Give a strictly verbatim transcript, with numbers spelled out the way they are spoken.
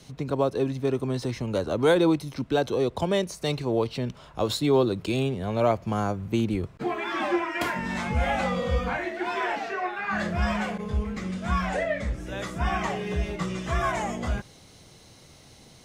you think about everything in the comment section, guys. I'll be right there waiting to reply to all your comments. Thank you for watching. I will see you all again in another of my video.